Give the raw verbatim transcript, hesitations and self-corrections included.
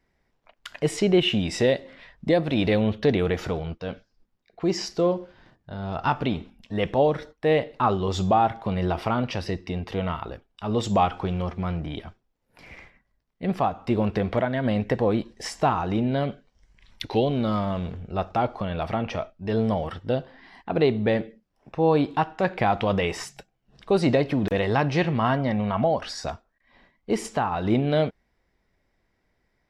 e si decise di aprire un ulteriore fronte. Questo eh, aprì le porte allo sbarco nella Francia settentrionale, allo sbarco in Normandia. Infatti, contemporaneamente poi Stalin, con eh, l'attacco nella Francia del Nord, avrebbe poi attaccato ad est, così da chiudere la Germania in una morsa. E Stalin